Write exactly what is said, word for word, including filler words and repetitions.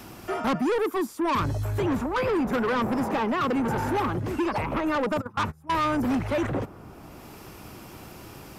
A beautiful swan. Things really turned around for this guy now that he was a swan. He got to hang out with other hot swans and eat cake.